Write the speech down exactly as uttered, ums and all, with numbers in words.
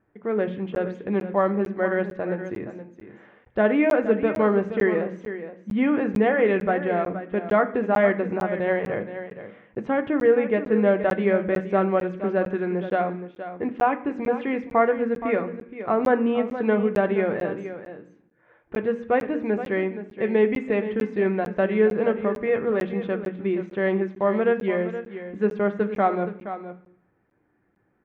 relationships and inform his murderous tendencies. Dario is a bit more mysterious. You is narrated by Joe, but Dark Desire doesn't have a narrator. It's hard to really get to know Dario based on what is presented in the show. In fact, this mystery is part of his appeal. Alma needs to know who Dario is. But despite this mystery, it may be safe to assume that Dario's inappropriate relationship with Lise during his formative years is a source of trauma.